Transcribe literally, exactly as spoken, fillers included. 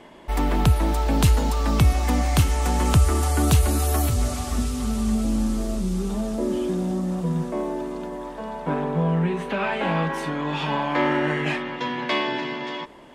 Memories die out too hard.